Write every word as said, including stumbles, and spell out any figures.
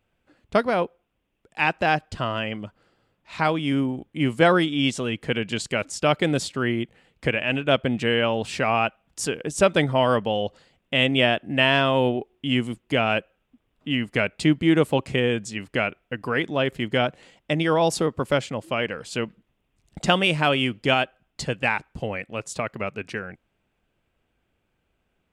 Talk about, at that time, how you you very easily could have just got stuck in the street, could have ended up in jail, shot, something horrible, and yet now you've got you've got two beautiful kids, you've got a great life, you've got, and you're also a professional fighter. So tell me how you got to that point. Let's talk about the journey.